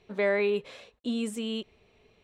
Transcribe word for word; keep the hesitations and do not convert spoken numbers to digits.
very easy